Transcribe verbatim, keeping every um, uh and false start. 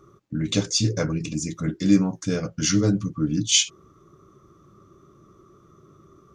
Le quartier abrite les écoles élémentaires Jovan Popović,